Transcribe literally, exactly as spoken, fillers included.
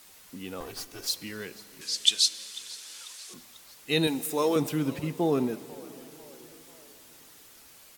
you know, it's the Spirit is just in and flowing through the people, and it,